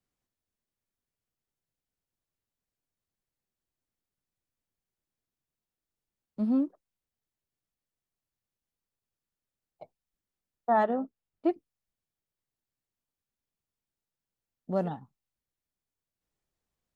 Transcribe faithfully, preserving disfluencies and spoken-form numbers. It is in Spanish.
Ujú, claro. Sí. Bueno,